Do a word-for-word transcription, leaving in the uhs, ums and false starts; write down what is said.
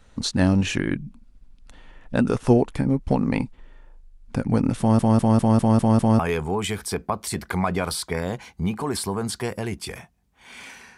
was now ensued, and the thought came upon me that when the five, five, five, five, five, five, five... A jevo, že chce patřit k maďarské, nikoli slovenské elitě.